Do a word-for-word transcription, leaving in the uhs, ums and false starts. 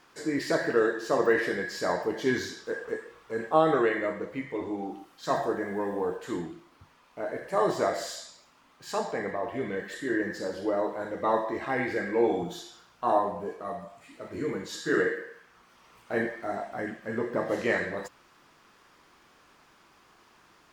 The secular celebration itself, which is an honoring of the people who suffered in World War Two, uh, it tells us something about human experience as well, and about the highs and lows of the, of, of the human spirit. I, uh, I, I looked up again.